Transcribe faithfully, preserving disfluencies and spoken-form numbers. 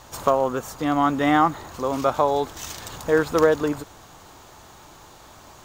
Let's follow this stem on down. Lo and behold, there's the red leaves.